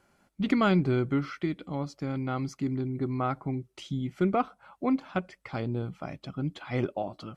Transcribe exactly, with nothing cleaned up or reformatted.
Die Gemeinde besteht aus der namensgebenden Gemarkung Tiefenbach und hat keine weiteren Teilorte.